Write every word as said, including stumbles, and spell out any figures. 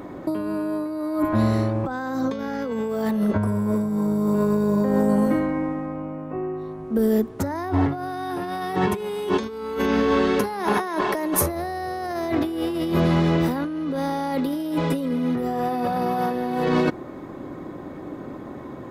pahlawanku. Betapa hatiku tak akan sedih hamba ditinggal.